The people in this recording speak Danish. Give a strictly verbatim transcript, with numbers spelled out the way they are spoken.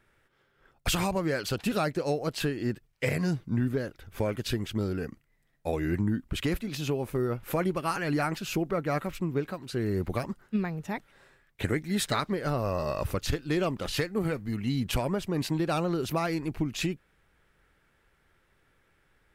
Og så hopper vi altså direkte over til et andet nyvalgt folketingsmedlem. Og jo en ny beskæftigelsesordfører for Liberal Alliance, Sólbjørg Jacobsen. Velkommen til programmet. Mange tak. Kan du ikke lige starte med at fortælle lidt om dig selv? Nu hører vi jo lige Thomas, men sådan lidt anderledes vej ind i politik.